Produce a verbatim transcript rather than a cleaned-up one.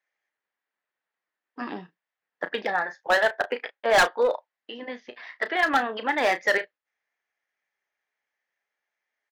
Mhm. Tapi jangan spoiler, tapi k eh, aku ini sih, tapi emang gimana ya, cerit